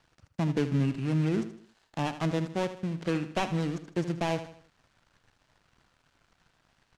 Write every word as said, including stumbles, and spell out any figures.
from big media news, uh, and unfortunately that news is about